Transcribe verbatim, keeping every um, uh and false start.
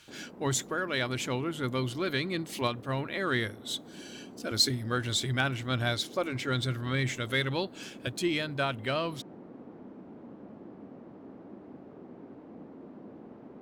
or squarely on the shoulders of those living in flood-prone areas. Tennessee Emergency Management has flood insurance information available at t n dot gov.